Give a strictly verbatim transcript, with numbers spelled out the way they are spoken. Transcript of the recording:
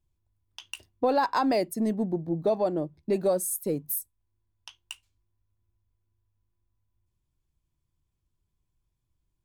Bola Ahmed Tinubu bụbu gọvanọ Lagos steeti.